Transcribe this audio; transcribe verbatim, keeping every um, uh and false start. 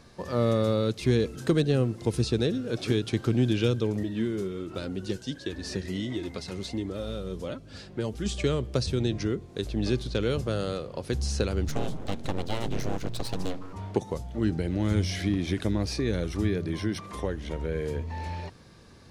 Euh, tu es comédien professionnel, tu es, tu es connu déjà dans le milieu euh, bah, médiatique, il y a des séries, il y a des passages au cinéma, euh, voilà. Mais en plus, tu es un passionné de jeu, et tu me disais tout à l'heure, bah, en fait, c'est la même chose. D'être comédien et de jouer aux jeux de société. Pourquoi ? Oui, ben moi, je suis, j'ai commencé à jouer à des jeux, je crois que j'avais